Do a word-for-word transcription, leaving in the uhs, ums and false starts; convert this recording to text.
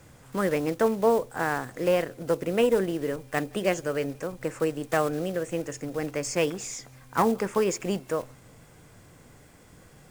Moi ben, entón vou a ler do primeiro libro, Cantigas do Vento, que foi editado en mil novecientos cincuenta e seis, aunque foi escrito